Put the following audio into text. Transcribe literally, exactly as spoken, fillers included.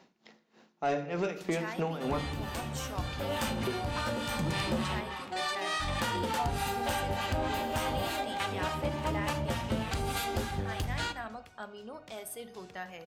I have never experienced snow and what. बहुत शौकीन चाय के बजाय और या फिर ब्लैक टी में थाइनाइन नामक अमीनो एसिड होता है